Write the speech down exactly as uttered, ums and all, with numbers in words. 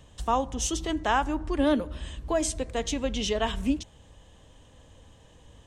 asfalto sustentável por ano, com a expectativa de gerar vinte